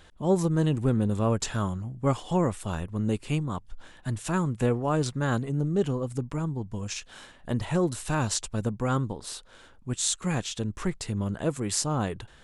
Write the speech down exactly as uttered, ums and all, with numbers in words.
All the men and women of our town were horrified when they came up and found their wise man in the middle of the bramble bush and held fast by the brambles, which scratched and pricked him on every side.